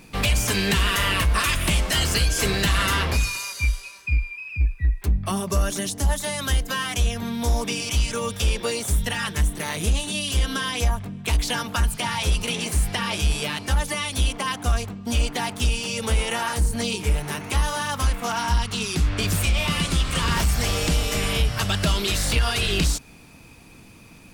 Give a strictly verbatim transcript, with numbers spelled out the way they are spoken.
О боже, что же мы творим? Убери руки быстро. Настроение мое, как шампанское игристое. Я тоже не такой, не такие мы разные. Над головой флаги, и все они красные. А потом еще и